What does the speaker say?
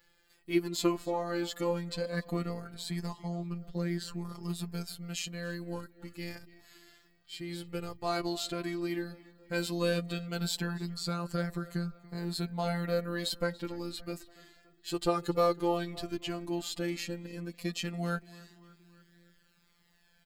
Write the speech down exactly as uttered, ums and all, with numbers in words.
even so far as going to Ecuador to see the home and place where Elizabeth's missionary work began. She's been a Bible study leader, has lived and ministered in South Africa, has admired and respected Elizabeth. She'll talk about going to the jungle station in the kitchen where